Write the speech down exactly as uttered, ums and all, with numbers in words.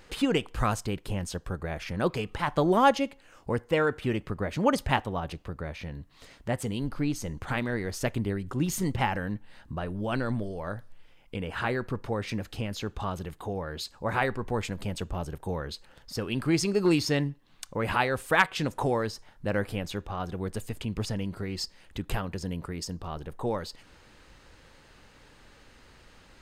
therapeutic prostate cancer progression. Okay, pathologic or therapeutic progression. What is pathologic progression? That's an increase in primary or secondary Gleason pattern by one or more in a higher proportion of cancer-positive cores, or higher proportion of cancer-positive cores. So increasing the Gleason, or a higher fraction of cores that are cancer-positive, where it's a fifteen percent increase to count as an increase in positive cores.